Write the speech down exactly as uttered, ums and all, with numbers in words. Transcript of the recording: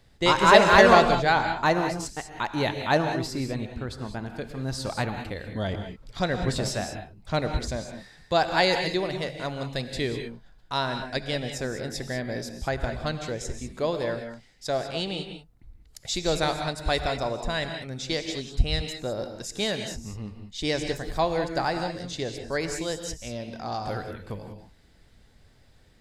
They, I, I, don't care I don't, about their job. I don't. I, yeah, I don't receive any personal benefit from this, so I don't care. Right. Hundred percent. Which is sad. Hundred percent. But I, I do want to hit on one thing too. On again, it's her Instagram is Python Huntress. If you go there, so Amy, she goes out and hunts pythons all the time, and then she actually tans the the skins. Mm-hmm. She has different colors, dyes them, and she has bracelets and uh, very cool.